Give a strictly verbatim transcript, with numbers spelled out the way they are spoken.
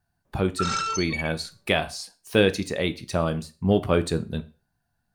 potent greenhouse gas, thirty to eighty times more potent than